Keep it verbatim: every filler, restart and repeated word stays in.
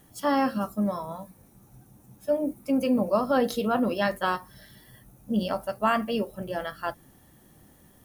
ใช่ค่ะคุณหมอ ซึ่งจริง ๆ หนูก็เคยคิดว่า หนูอยากจะหนีออกจากบ้านไปอยู่คนเดียวนะคะ